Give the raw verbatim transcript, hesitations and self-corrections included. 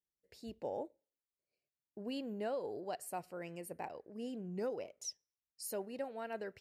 people, we know what suffering is about. We know it. So we don't want other